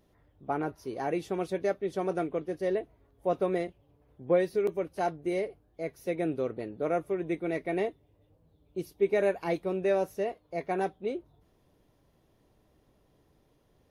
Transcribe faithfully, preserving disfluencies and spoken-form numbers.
বানাচ্ছি। আর এই সমস্যাটি আপনি সমাধান করতে চাইলে প্রথমে ভয়েসের উপর চাপ দিয়ে এক সেকেন্ড ধরবেন। ধরার পরে দেখুন এখানে স্পিকারের আইকন দেওয়া আছে, এখানে আপনি